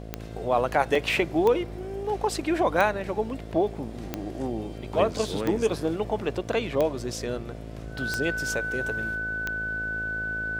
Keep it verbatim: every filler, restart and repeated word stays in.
o Allan Kardec chegou e não conseguiu jogar, né? Jogou muito pouco. O, o Nicola Lesões, trouxe os números, né? Ele não completou três jogos esse ano, né? duzentos e setenta minutos.